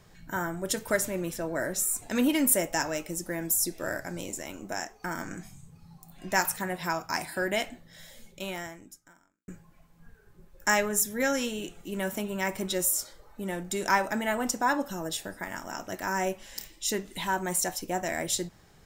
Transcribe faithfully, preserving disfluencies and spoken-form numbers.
um, which of course made me feel worse. I mean, he didn't say it that way because Grimm's super amazing, but um, that's kind of how I heard it. And um, I was really, you know, thinking I could just, you know, do, I, I mean, I went to Bible college, for crying out loud. Like, I should have my stuff together. I should